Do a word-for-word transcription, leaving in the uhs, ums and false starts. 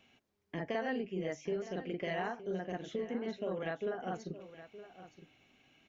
A cada liquidació s'aplicarà la que resulti més favorable al subscrit.